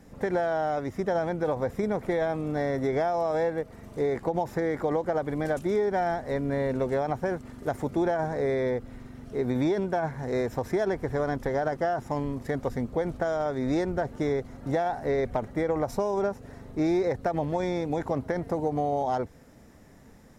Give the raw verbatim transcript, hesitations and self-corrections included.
La visita también de los vecinos que han eh, llegado a ver eh, cómo se coloca la primera piedra en eh, lo que van a ser las futuras eh, eh, viviendas eh, sociales que se van a entregar acá. Son ciento cincuenta viviendas que ya eh, partieron las obras y estamos muy, muy contentos como al